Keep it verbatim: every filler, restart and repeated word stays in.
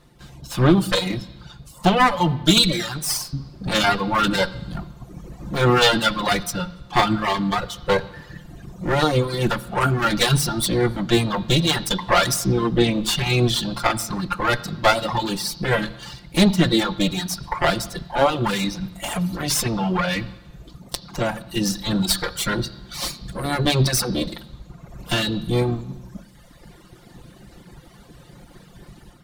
through faith, for obedience. Yeah, the word that you know, we really never like to ponder on much, but really you were either for him or against him, so you were being obedient to Christ, and you were being changed and constantly corrected by the Holy Spirit into the obedience of Christ in all ways, in every single way that is in the Scriptures, or you're being disobedient. And you